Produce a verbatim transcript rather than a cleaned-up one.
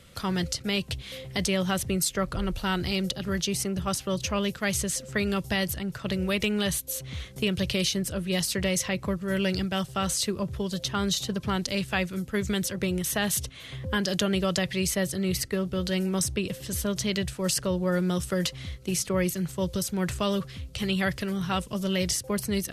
comment to make. A deal has been struck on a plan aimed at reducing the hospital trolley crisis, freeing up beds and cutting waiting lists. The implications of yesterday's High Court ruling in Belfast to uphold a challenge to the planned A five improvements are being assessed, and a Donegal deputy says a new school building must be facilitated for Sculwara Milford. These stories in full plus more to follow. Kenny Harkin will have all the latest sports news